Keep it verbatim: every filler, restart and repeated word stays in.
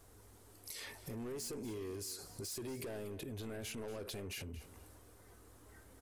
In recent years, the city gained international attention.